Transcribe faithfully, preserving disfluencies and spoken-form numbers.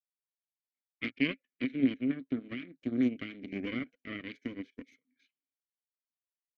Aquest és un acord també que una entén de moderat a la resta de les persones.